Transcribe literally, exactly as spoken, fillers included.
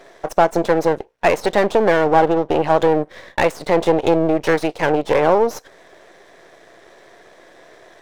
hotspots in terms of ICE detention. There are a lot of people being held in ICE detention in New Jersey County jails.